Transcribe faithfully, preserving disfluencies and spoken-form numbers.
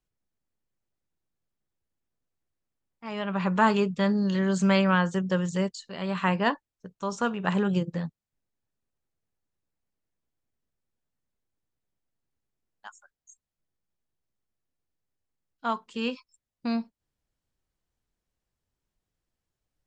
ايوه انا بحبها جدا، الروزماري مع الزبده بالذات في اي حاجه في الطاسه بيبقى حلو جدا. اوكي. مم.